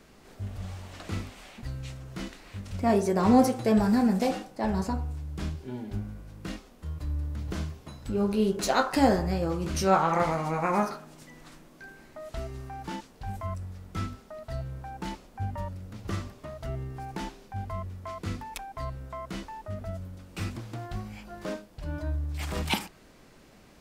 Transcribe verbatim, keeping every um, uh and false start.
자, 이제 나머지 때만 하면 돼? 잘라서? 음. 여기 쫙 해야 되네. 여기 쫙.